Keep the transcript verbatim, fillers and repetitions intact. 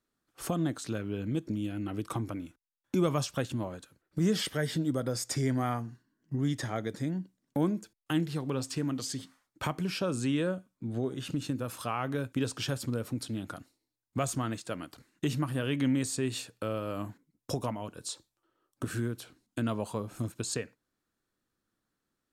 von Next Level mit mir, Navid Company. Über was sprechen wir heute? Wir sprechen über das Thema Retargeting und eigentlich auch über das Thema, dass ich Publisher sehe, wo ich mich hinterfrage, wie das Geschäftsmodell funktionieren kann. Was meine ich damit? Ich mache ja regelmäßig äh, Programm-Audits. Gefühlt in der Woche fünf bis zehn.